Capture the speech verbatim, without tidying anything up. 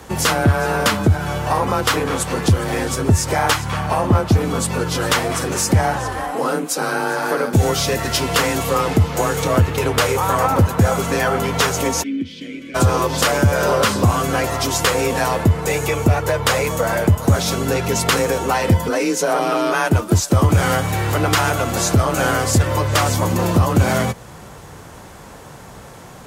All my dreamers, put your hands in the sky. All my dreamers, put your hands in the sky. One time. For the bullshit that you came from, worked hard to get away from, but the devil's there and you just can't see the shade of. For the long night that you stayed out, thinking about that paper. Crush a lick and split it, light it, blaze up. From the mind of a stoner, from the mind of a stoner. Simple thoughts from a loner.